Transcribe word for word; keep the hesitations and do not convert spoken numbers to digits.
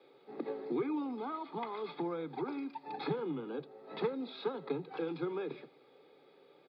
We will now pause for a brief ten-minute, ten-second intermission.